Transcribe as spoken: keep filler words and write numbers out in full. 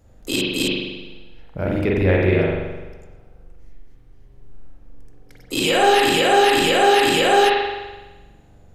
Uh, you get the idea.